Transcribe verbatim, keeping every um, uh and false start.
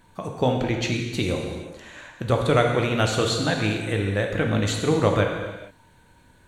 kompliċi tiegħu. Doktor Aquilina sostna li l-Prim Ministru Robert